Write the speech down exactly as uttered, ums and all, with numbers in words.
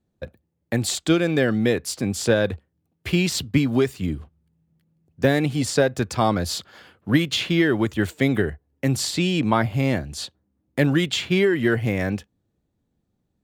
and stood in their midst and said, "Peace be with you." Then he said to Thomas, "Reach here with your finger and see my hands, and reach here your hand